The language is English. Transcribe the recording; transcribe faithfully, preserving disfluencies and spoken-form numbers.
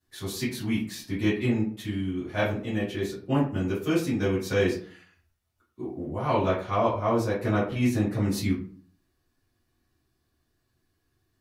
for six weeks to get in to have an N H S appointment, the first thing they would say is, wow, like how, how is that? Can I please then come and see you?